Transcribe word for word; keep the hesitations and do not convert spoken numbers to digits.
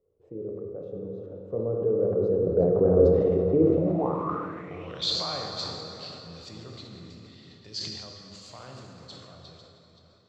Theater professionals from underrepresented backgrounds. If you are aspire to work in the theater community, this can help you find your next project